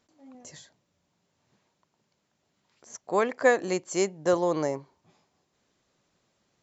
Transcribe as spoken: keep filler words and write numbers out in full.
сколько лететь до луны